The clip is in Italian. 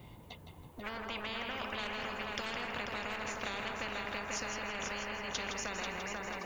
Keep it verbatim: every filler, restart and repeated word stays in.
Nondimeno, la loro vittoria preparò la strada per la creazione del Regno di Gerusalemme.